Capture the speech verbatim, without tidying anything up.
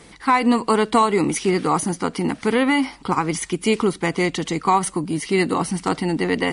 Haydnov oratorijum iz hiljadu osamsto prve, klavirski ciklus Petrijevića Čajkovskog iz hiljadu osamsto devedeset